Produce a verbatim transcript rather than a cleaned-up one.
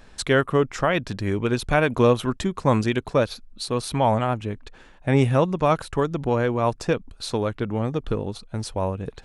Scarecrow tried to do, but his padded gloves were too clumsy to clutch so small an object, and he held the box toward the boy while Tip selected one of the pills and swallowed it.